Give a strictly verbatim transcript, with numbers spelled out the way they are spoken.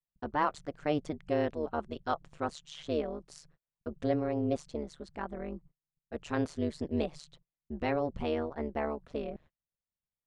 About the cratered girdle of the upthrust shields, a glimmering mistiness was gathering, a translucent mist, beryl pale and beryl clear.